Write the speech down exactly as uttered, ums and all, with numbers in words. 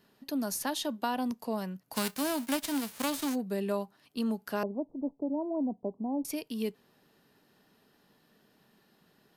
на Саша Барън Коен, който е облечен в розово бельо и му казва, че дъщеря му е на петнайсет и е